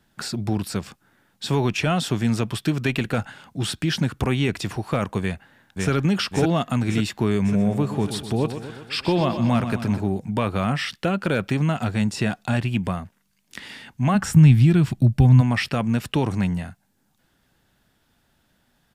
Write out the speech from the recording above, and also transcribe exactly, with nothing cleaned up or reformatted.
Бурцев. Свого часу він запустив декілька успішних проєктів у Харкові. Серед них школа англійської мови «Хотспот», школа маркетингу «Багаж» та креативна агенція «Аріба». Макс не вірив у повномасштабне вторгнення.